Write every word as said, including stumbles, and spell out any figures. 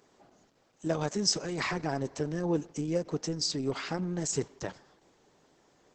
لو هتنسوا اي حاجة عن التناول اياكوا تنسوا يوحنا ستة.